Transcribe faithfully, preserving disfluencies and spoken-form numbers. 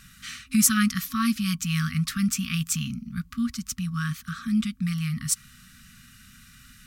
who signed a five-year deal in twenty eighteen, reported to be worth one hundred million dollars.